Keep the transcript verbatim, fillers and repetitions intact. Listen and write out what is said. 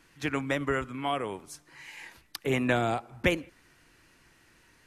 original member of the Models in uh, Bent.